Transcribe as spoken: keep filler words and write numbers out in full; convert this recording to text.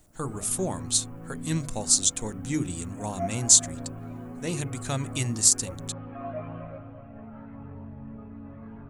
Her reforms, her impulses toward beauty in raw Main Street, they had become indistinct.